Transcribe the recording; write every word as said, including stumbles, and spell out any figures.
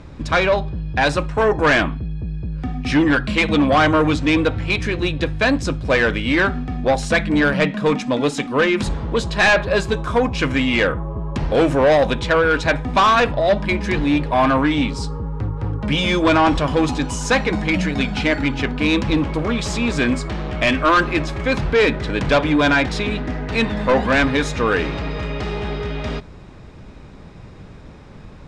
Title, As a Program. Junior Caitlin Weimer was named the Patriot League Defensive Player of the Year, while second-year head coach Melissa Graves was tabbed as the Coach of the Year. Overall, the Terriers had five All-Patriot League honorees. B U went on to host its second Patriot League championship game in three seasons and earned its fifth bid to the W N I T in program history.